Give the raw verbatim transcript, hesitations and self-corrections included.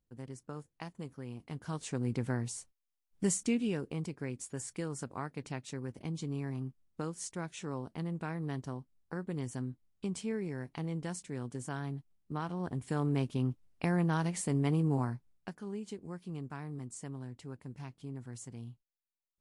that is both ethnically and culturally diverse. The studio integrates the skills of architecture with engineering, both structural and environmental, urbanism, interior and industrial design, model and filmmaking, aeronautics and many more, a collegiate working environment similar to a compact university.